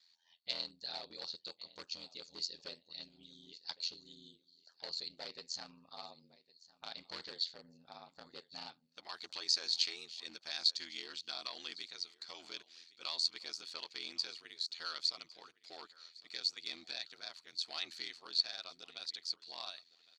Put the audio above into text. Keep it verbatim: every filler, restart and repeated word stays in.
And uh, we also took opportunity of this event, and we actually also invited some um, uh, importers from uh, from Vietnam. The marketplace has changed in the past two years, not only because of COVID, but also because the Philippines has reduced tariffs on imported pork because of the impact of African swine fever has had on the domestic supply.